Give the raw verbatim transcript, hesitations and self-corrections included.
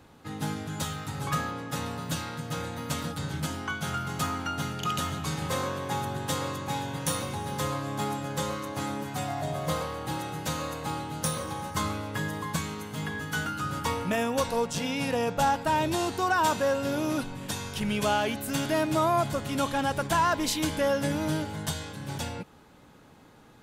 目を閉じればタイムトラベル、君はいつでも時の彼方旅してる。